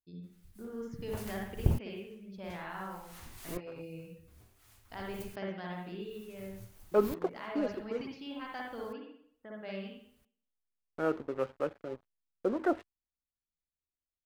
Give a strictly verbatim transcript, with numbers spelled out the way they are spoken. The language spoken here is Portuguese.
dos filmes das princesas em geral. É, Alice Faz Maravilhas. Eu nunca ah, eu gosto muito de Ratatouille também. Ah, eu também gosto bastante. Eu nunca